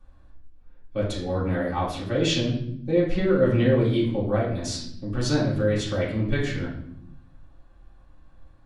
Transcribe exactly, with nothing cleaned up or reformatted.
But to ordinary observation, they appear of nearly equal brightness and present a very striking picture.